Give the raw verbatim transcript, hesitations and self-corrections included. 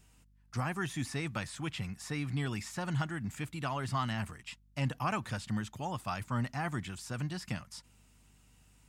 Drivers who save by switching save nearly seven hundred fifty dollars on average, and Auto customers qualify for an average of seven discounts.